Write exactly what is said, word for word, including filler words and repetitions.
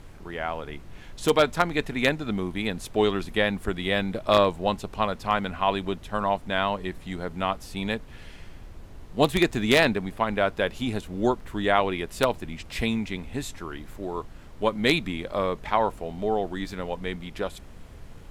reality. So by the time we get to the end of the movie, and spoilers again for the end of Once Upon a Time in Hollywood, turn off now if you have not seen it. Once we get to the end and we find out that he has warped reality itself, that he's changing history for what may be a powerful moral reason and what may be just